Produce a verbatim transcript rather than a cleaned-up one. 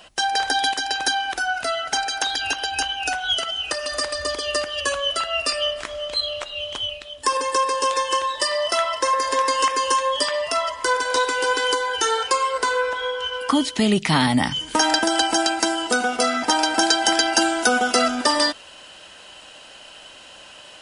Kod pelikana.